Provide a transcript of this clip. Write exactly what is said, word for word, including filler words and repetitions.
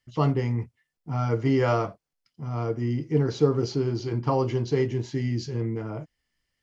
funding uh, via uh, the inter-services intelligence agencies and uh,